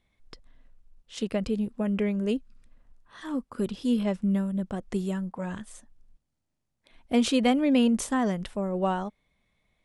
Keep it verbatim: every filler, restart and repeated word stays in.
she continued wonderingly. How could he have known about the young grass? And she then remained silent for a while.